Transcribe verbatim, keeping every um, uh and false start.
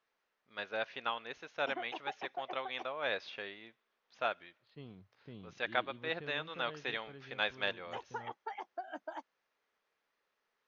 Mas a final necessariamente vai ser contra alguém da Oeste, aí, sabe? Sim, sim. Você acaba e, e perdendo, você né, o que seriam por exemplo, finais melhores. Final...